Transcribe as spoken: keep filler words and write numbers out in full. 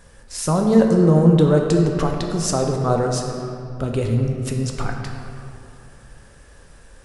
Sonia alone directed the practical side of matters by getting things packed.